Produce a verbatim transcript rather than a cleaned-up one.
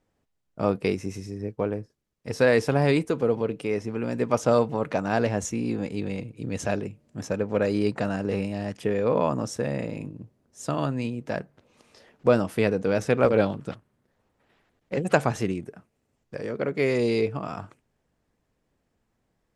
Ok, sí, sí, sí, sé cuál es. Eso, eso las he visto, pero porque simplemente he pasado por canales así y me, y me, y me sale. Me sale por ahí en canales en H B O, no sé, en Sony y tal. Bueno, fíjate, te voy a hacer la pregunta. Esta está facilita. O sea, yo creo que... ah,